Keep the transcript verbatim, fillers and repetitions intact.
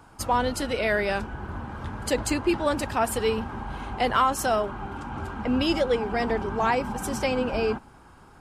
Responded to the area, took two people into custody, and also immediately rendered life-sustaining aid.